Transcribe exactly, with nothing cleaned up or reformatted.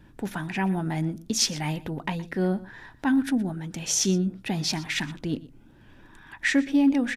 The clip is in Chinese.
不妨让我们一起来读哀歌，帮助我们的心转向上帝。诗篇六十